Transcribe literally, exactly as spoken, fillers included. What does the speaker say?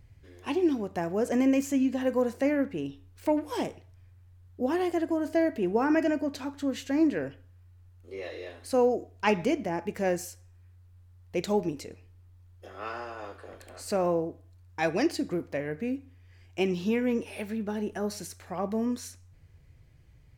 I didn't know what that was. And then they say you got to go to therapy. For what? Why do I got to go to therapy? Why am I going to go talk to a stranger? Yeah, yeah. So I did that because they told me to. Ah, okay, okay. So I went to group therapy, and hearing everybody else's problems